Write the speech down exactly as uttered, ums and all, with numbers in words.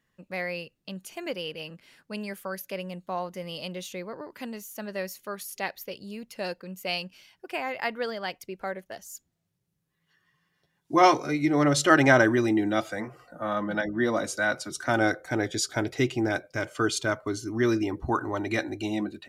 very intimidating when you're first getting involved in the industry. What were kind of some of those first steps that you took when saying, okay, I'd, I'd really like to be part of this? Well, uh, you know, when I was starting out, I really knew nothing, um, and I realized that. So it's kind of, kind of just kind of taking that that first step was really the important one to get in the game and to